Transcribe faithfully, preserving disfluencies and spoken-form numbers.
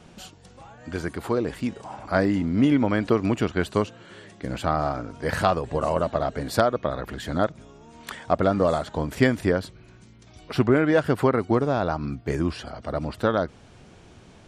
desde que fue elegido. Hay mil momentos, muchos gestos que nos ha dejado por ahora para pensar, para reflexionar, apelando a las conciencias. Su primer viaje fue, recuerda, a Lampedusa, para mostrar a